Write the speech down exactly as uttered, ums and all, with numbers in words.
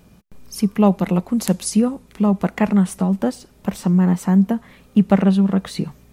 Si plou per la Concepció, plou per Carnestoltes, per Setmana Santa i per Resurrecció.